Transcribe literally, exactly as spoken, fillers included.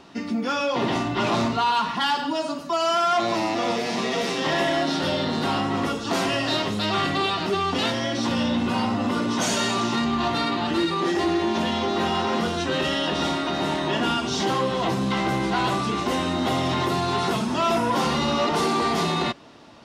It can go. All I had was a fall. Fishing out of a trail. Fishing out of a trail. Fishing out of a trail. And I'm sure I'll have to